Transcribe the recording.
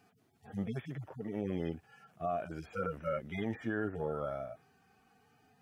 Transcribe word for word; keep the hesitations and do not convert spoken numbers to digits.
And basic equipment you'll need uh, is a set of uh, game shears or uh,